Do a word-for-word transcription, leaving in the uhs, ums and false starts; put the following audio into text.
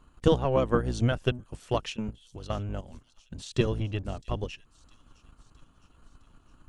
Still, however, his method of fluxions was unknown, and still he did not publish it.